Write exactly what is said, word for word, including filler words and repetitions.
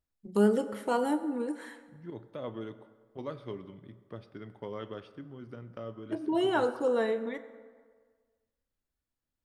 Balık falan mı? Yok, daha böyle kolay sordum. İlk baş dedim kolay başlayayım. O yüzden daha böyle E, sıfır bayağı basit. kolay mı?